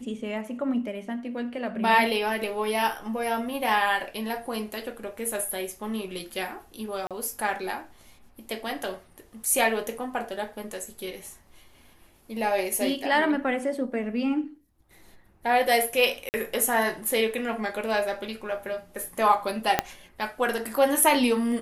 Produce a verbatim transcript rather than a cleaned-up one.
Sí, se ve así como interesante, igual que la primera. Vale, vale, voy a, voy a mirar en la cuenta, yo creo que esa está disponible ya y voy a buscarla y te cuento, si algo te comparto la cuenta si quieres y la ves ahí Sí, claro, me también. parece súper bien. La verdad es que, eh, o sea, en serio que no me acordaba de esa película, pero pues te voy a contar. Me acuerdo que cuando salió